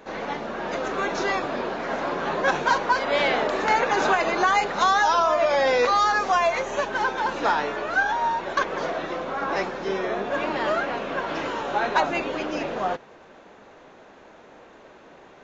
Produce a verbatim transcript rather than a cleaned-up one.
It's good trim. It is. Turn this way. The line all the way. Always. Slide. Thank you. I think we need one.